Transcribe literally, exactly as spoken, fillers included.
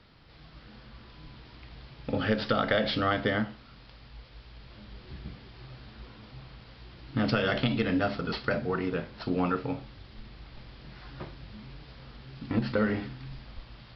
Little headstock action right there. And I'll tell you, I can't get enough of this fretboard either. It's wonderful. It's sturdy.